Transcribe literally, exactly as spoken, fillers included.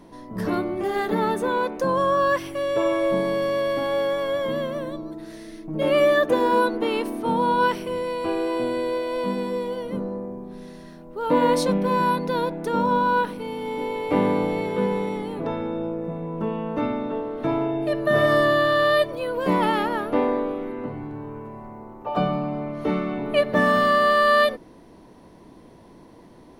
Come, let us adore him, kneel down before him, worship and adore him. Emmanuel, Emmanuel.